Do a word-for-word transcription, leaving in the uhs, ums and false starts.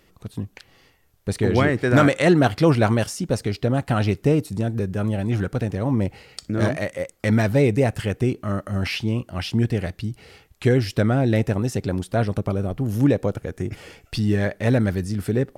Continue. Parce que ouais, dans... Non, mais elle, Marie-Claude, je la remercie parce que justement, quand j'étais étudiante de dernière année, je ne voulais pas t'interrompre, mais euh, elle, elle m'avait aidé à traiter un, un chien en chimiothérapie que justement, l'interniste avec la moustache dont on parlait tantôt ne voulait pas traiter. Puis euh, elle, elle m'avait dit, Louis-Philippe,